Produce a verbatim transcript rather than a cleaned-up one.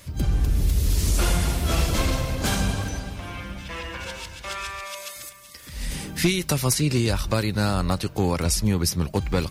في تفاصيل أخبارنا الناطق الرسمي باسم القطب